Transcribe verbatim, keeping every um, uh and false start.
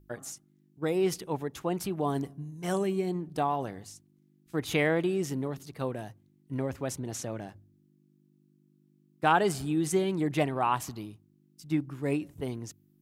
raised over twenty-one million dollars for charities in North Dakota and Northwest Minnesota. God is using your generosity to do great things